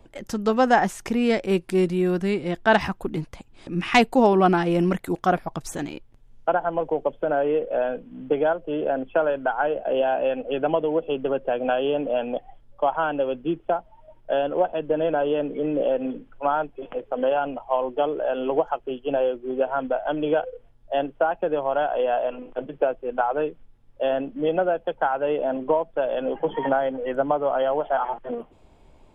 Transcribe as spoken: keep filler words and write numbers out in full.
toddobada askariya ee geeriyooday ee qaraxa ku dhintay maxay ku howlanayeen markii uu qaraxu qabsanayay qaraxa markuu qabsanayay dagaalkii shalay dhacay ayaa ciidamadu waxay daba taagnaayeen kooxaha nabadiidka waxay daneynayeen in maanta ay sameeyaan howlgal lagu xaqiijinayo guud ahaanba amniga saakadii hore ayaa nabaddaasi dhacday miinada ka kacday goobta ay ku sugnaayeen ciidamadu ayaa waxay ahaayeen